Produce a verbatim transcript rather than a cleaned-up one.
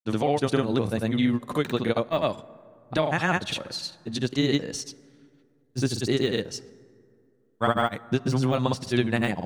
Divorce just doing a little thing, you quickly go, oh, I don't have the choice. It just is. This just is. Right, right. This is what I must do now.